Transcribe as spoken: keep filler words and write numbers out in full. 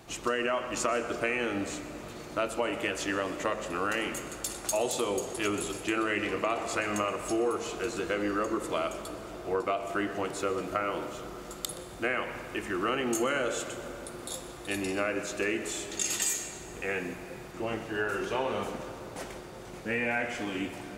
sprayed out beside the pans. That's why you can't see around the trucks in the rain. Also, it was generating about the same amount of force as the heavy rubber flap, or about three point seven pounds. Now, if you're running west in the United States and going through Arizona, they actually